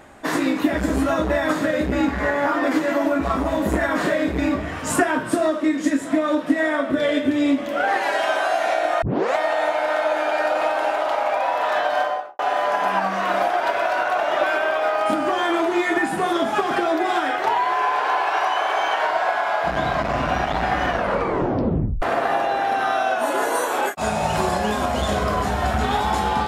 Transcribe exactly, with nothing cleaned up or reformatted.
See, can't you slow down, baby? I'm a hero in my hometown, baby. Stop talking, just go down, baby. Toronto, we in this motherfucker, what?